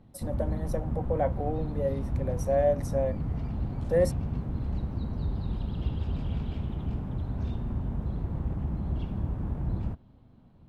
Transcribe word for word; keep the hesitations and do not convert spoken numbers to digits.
sino también está un poco la cumbia, y que la salsa. Entonces,